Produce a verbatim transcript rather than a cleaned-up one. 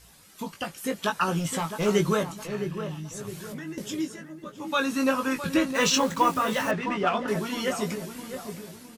Faut que t'acceptes la Harissa. Eh les gouettes, eh les gouettes. Mais les Tunisiens, faut pas les énerver. Peut-être elles chantent quand elle parle ya Habibi, ya Omri, ya Sidi.